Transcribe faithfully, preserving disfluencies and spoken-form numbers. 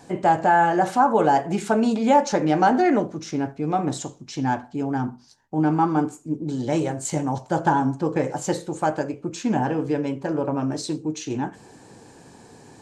diventata la favola di famiglia, cioè mia madre non cucina più, mi ha messo a cucinare, io una, una mamma, anz- lei anzianotta tanto, che si è stufata di cucinare ovviamente, allora mi ha messo in cucina